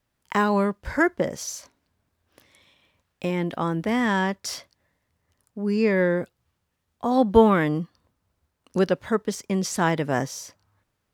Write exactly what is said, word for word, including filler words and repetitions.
our purpose. And on that, we're all born with a purpose inside of us.